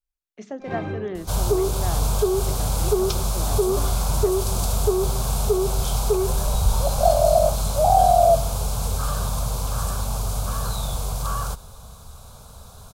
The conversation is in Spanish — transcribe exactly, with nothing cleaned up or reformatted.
Esta alteración en el estado mental se caracteriza por temperatura